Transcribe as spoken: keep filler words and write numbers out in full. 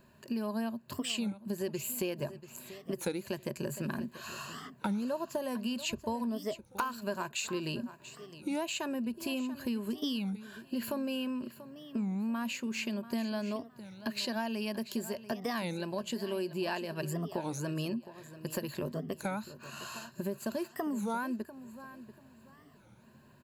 לעורר תחושים, וזה בסדר, וצריך לתת לזמן. אני לא רוצה להגיד שפורנו זה אך ורק שלילי. יש שם היבטים חיוביים, לפעמים משהו שנותן לנו הכשרה לידע, כי זה עדיין, למרות שזה לא אידיאלי, אבל זה מקור זמין, וצריך להודות בכך. וצריך כמובן